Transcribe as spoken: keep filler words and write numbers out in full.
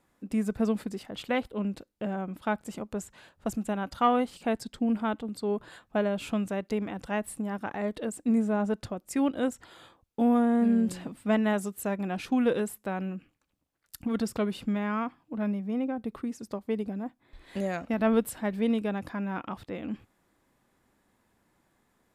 diese Person fühlt sich halt schlecht und ähm, fragt sich, ob es was mit seiner Traurigkeit zu tun hat und so, weil er schon seitdem er dreizehn Jahre alt ist, in dieser Situation ist. Und mhm. wenn er sozusagen in der Schule ist, dann wird es, glaube ich, mehr oder nee, weniger. Decrease ist doch weniger, ne? Ja. Ja, dann wird es halt weniger, dann kann er auf den